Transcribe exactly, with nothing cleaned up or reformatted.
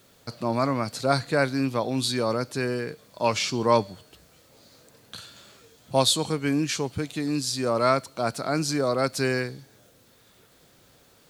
نامه رو مطرح کردیم و اون زیارت عاشورا بود. پاسخ به این شبهه که این زیارت قطعاً زیارت